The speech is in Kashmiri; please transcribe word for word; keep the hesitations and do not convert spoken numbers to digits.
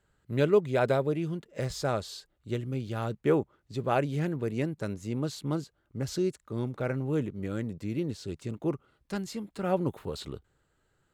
مےٚ لوٚگ یاداوری ہُند احساس ییٚلہ مےٚ یاد پیوٚو ز واریاہن ؤرین تنظیمس منٛز مےٚ سۭتۍ کٲم کرن وٲلۍ میٲنۍ دیرینہ سٲتھین کوٚر تنظیم ترٛاونک فٲصلہٕ۔